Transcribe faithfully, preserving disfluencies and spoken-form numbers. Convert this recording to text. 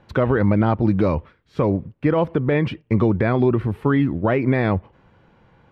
Discover and Monopoly Go. So get off the bench and go download it for free right now